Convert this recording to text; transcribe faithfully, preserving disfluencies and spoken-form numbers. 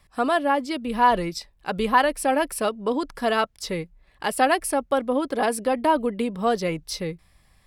हमर राज्य बिहार अछि आ बिहारक सड़कसब बहुत खराब छै आ सड़कसब पर बहुत रास गड्ढा गुड्ढी भऽ जाइत छै।